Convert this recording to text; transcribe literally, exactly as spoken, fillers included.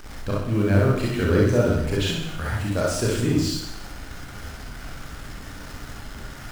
Don't you and Adam kick your legs out in the kitchen? Or have you got stiff knees?